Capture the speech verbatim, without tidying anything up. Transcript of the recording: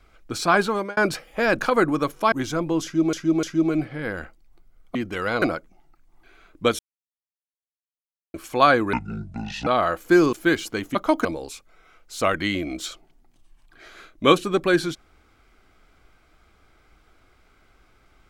The size of a man's head, covered with a fine, resembles human, human, human hair. Their animate. But fly-ridden, bizarre, filled fish, they feed coconuts, sardines. Most of the places